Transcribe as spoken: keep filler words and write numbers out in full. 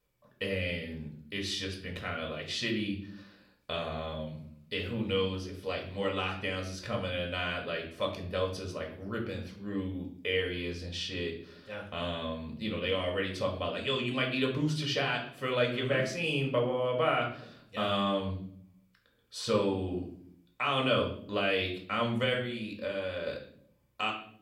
and it's just been kind of like shitty. Um, and who knows if like more lockdowns is coming or not. Like fucking Delta's like ripping through areas and shit. Yeah. Um, you know, they already talk about like, yo, you might need a booster shot for like your vaccine, blah blah blah blah. Yeah. Um, so I don't know. Like I'm very uh, I